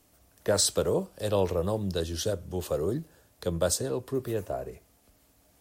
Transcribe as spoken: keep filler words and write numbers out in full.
Gasparó era el renom de Josep Bofarull, que en va ser el propietari.